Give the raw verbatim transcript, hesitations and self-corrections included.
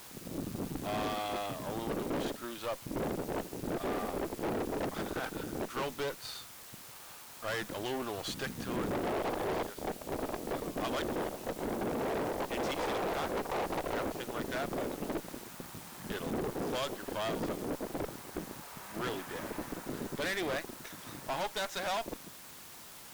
uh, aluminum screws up, uh, drill bits, right? Aluminum will stick to it. It's just, I like aluminum. It's easy to cut, everything like that, but it'll clog your files up really bad. But anyway, I hope that's a help.